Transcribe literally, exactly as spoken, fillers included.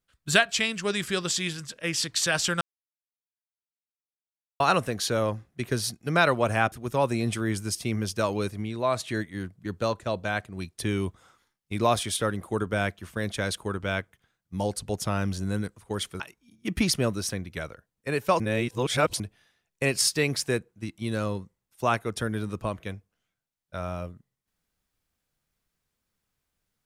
Does that change whether you feel the season's a success or not? I don't think so, because no matter what happened, with all the injuries this team has dealt with, I mean, you lost your your your bell cow back in week two. You lost your starting quarterback, your franchise quarterback, multiple times, and then, of course, for the, you piecemealed this thing together. And it felt a little shops, and it stinks that, the you know, Flacco turned into the pumpkin. Uh,